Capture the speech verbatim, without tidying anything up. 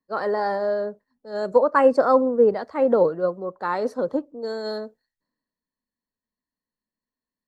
Gọi là, ờ, vỗ tay cho ông vì đã thay đổi được một cái sở thích, ơ